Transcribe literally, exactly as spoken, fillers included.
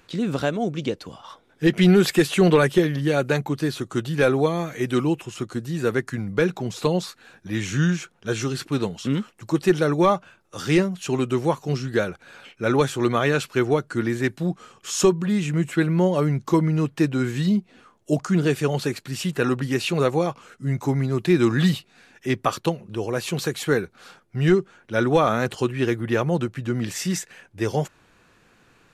qu'il est vraiment obligatoire. Épineuse question dans laquelle il y a d'un côté ce que dit la loi et de l'autre ce que disent avec une belle constance les juges, la jurisprudence. Mmh. Du côté de la loi, rien sur le devoir conjugal. La loi sur le mariage prévoit que les époux s'obligent mutuellement à une communauté de vie, aucune référence explicite à l'obligation d'avoir une communauté de lit et partant de relations sexuelles. Mieux, la loi a introduit régulièrement depuis deux mille six des renforts